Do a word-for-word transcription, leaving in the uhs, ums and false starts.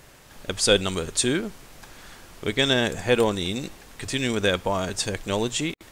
episode number two. We're going to head on in, continuing with our biotechnology,